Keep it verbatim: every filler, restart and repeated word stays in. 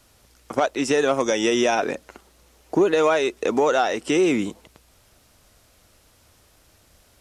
faɗɗi seeɗa ko ngam yeyyaaɓe. Kuuɗe wayi e booɗaa e keewi.